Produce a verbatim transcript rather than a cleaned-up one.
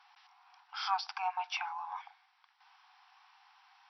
Жесткое мочалово.